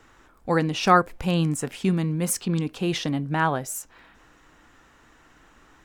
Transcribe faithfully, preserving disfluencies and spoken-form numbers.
or in the sharp pains of human miscommunication and malice.